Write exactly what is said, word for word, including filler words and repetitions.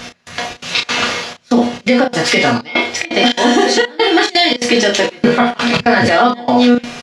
そうでかっちゃんつけたのね。つけて何もしないでつけちゃったけどかなちゃんはもう